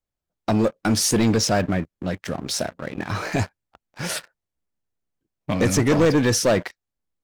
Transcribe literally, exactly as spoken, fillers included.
I'm I'm sitting beside my like drum set right now. Oh, it's a good way to just like